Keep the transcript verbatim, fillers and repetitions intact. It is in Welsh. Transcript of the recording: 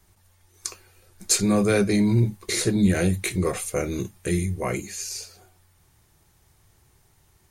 Tynnodd e ddim lluniau cyn gorffen ei waith.